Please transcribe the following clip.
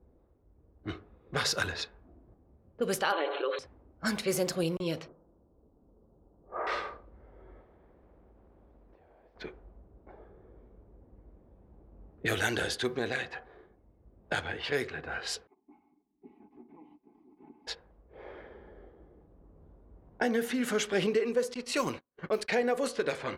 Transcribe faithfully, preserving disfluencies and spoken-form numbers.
Was alles? Du bist arbeitslos. Und wir sind ruiniert. Du... Yolanda, es tut mir leid. Aber ich regle das. Eine vielversprechende Investition. Und keiner wusste davon.